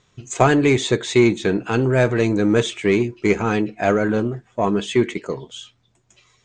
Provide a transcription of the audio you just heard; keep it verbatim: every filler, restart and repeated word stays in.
finally succeeds in unraveling the mystery behind Arolem Pharmaceuticals.